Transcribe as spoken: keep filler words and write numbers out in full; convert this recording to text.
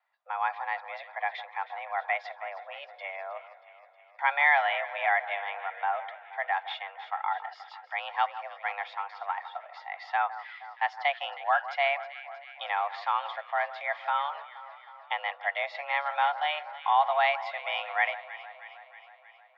My wife and I's music production company, where basically we do, primarily we are doing remote production for artists, bringing, helping people bring their songs to life, what we say. So that's taking work tape, you know, songs recorded to your phone, and then producing them remotely, all the way to being ready